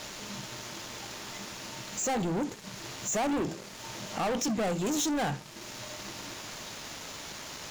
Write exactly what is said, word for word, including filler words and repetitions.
Салют, салют, а у тебя есть жена?